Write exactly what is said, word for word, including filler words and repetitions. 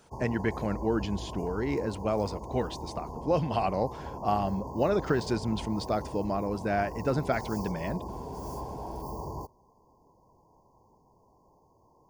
and your Bitcoin origin story, as well as, of course, the stock to flow model. Um, one of the criticisms from the stock to flow model is that it doesn't factor in demand.